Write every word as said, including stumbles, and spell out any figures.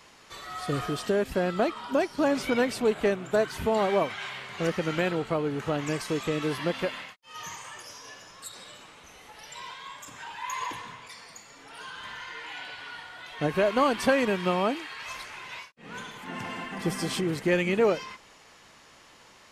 So if you're a Sturt fan, make, make plans for next weekend. That's fine. Well, I reckon the men will probably be playing next weekend as Mika. Make that nineteen and nine. Just as she was getting into it.